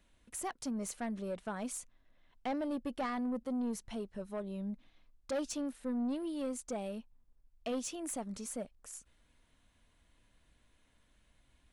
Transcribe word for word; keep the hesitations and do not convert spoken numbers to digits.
Accepting this friendly advice, Emily began with the newspaper volume dating from New Year's Day, eighteen seventy-six.